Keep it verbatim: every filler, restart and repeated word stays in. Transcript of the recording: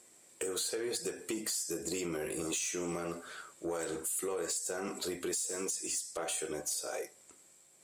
Eusebius depicts the dreamer in Schumann while Florestan represents his passionate side.